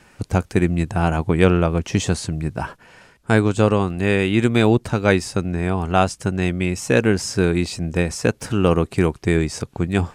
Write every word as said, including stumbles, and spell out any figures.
부탁드립니다 라고 연락을 주셨습니다. 아이고 저런, 예, 이름에 오타가 있었네요. 라스트 네임이 세를스이신데 세틀러로 기록되어 있었군요.